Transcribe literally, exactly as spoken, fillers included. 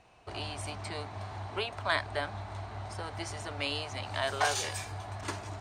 Easy to replant them. So this is amazing. I love it.